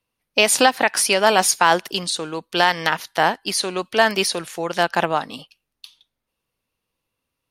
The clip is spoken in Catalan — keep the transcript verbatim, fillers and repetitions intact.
És la fracció de l'asfalt insoluble en nafta i soluble en disulfur de carboni.